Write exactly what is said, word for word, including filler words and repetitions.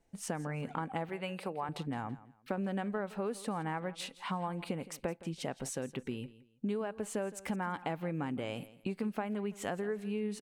summary on everything you'll want to know, from the number of hosts to on average how long you can expect each episode to be. New episodes come out every Monday. You can find the week's other reviews